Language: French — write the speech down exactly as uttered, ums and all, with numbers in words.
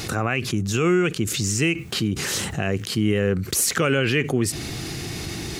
Travail qui est dur, qui est physique, qui, euh, qui est euh, psychologique aussi.